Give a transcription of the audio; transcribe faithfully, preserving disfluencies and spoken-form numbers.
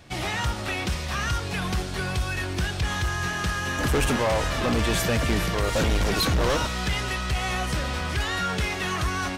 First of all, let me just thank you for letting me hold this pillow.